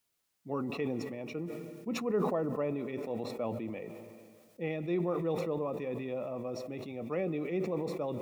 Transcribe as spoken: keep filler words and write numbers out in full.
Mordenkainen's Mansion, which would have required a brand new eighth level spell be made. And they weren't real thrilled about the idea of us making a brand new eighth level spell